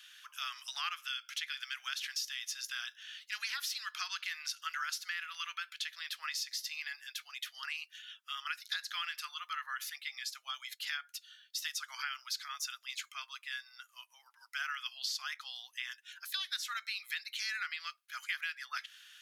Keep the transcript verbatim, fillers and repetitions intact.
Um, a lot of the, particularly the Midwestern states, is that, you know, we have seen Republicans underestimated a little bit, particularly in twenty sixteen and, and twenty twenty. Um, and I think that's gone into a little bit of our thinking as to why we've kept states like Ohio and Wisconsin at least Republican or, or, or better the whole cycle. And I feel like that's sort of being vindicated. I mean, look, we haven't had the election.